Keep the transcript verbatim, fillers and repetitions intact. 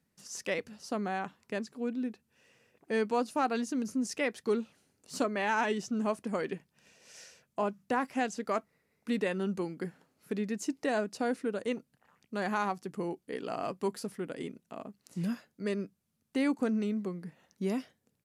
skab, som er ganske ryddeligt. Øh, bortset fra, der er ligesom en sådan skabsgulv, som er i sådan en hoftehøjde. Og der kan altså godt blive dannet en bunke. Fordi det er tit der, tøj flytter ind, når jeg har haft det på, eller bukser flytter ind. Og... Ja. Men det er jo kun den ene bunke. Ja.